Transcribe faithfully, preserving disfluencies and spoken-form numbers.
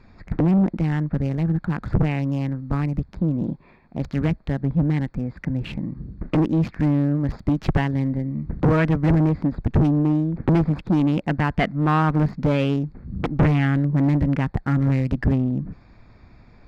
Glenn went down for the eleven o'clock swearing-in of Barney Bikini as director of the Humanities Commission. In the East Room, a speech by Lyndon, a word of reminiscence between me and Missus Keeney about that marvelous day at Brown when Lyndon got the honorary degree.